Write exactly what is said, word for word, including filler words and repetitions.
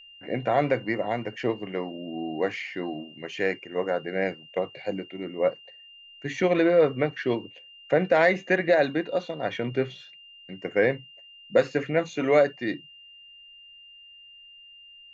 انت عندك بيبقى عندك شغل ووش ومشاكل وجع دماغ وبتقعد تحل طول الوقت في الشغل، بيبقى دماغك شغل. فانت عايز ترجع البيت اصلا عشان تفصل، انت فاهم؟ بس في نفس الوقت